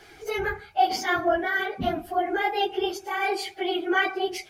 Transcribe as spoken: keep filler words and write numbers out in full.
Sistema hexagonal en forma de cristalls prismàtics